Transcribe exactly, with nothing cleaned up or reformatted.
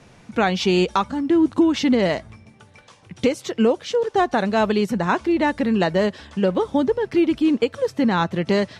ප්‍රංශයේ අඛණ්ඩ උද්ඝෝෂණ. ටෙස්ට් ලෝක ශූරතා තරඟාවලිය සඳහා ක්‍රීඩා කරන ලද ලොව හොඳම ක්‍රීඩකීන් එකොළොස් දෙනා අතරට